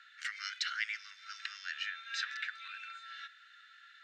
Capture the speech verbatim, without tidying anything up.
from a tiny little village in South Carolina.